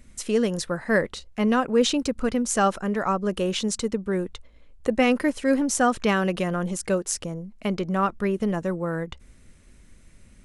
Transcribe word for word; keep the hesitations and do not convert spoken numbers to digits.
His feelings were hurt, and not wishing to put himself under obligations to the brute, the banker threw himself down again on his goatskin and did not breathe another word.